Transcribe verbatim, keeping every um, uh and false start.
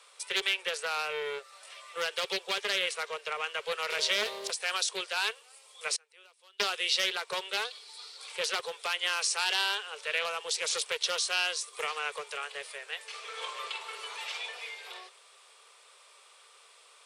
streaming des del noranta-u punt quatre i des de contrabanda punt org. Estem escoltant, la sentiu de fondo, a D J La Conga, que és la companya Sara, alter ego de Músiques Sospechoses, programa de Contrabanda F M.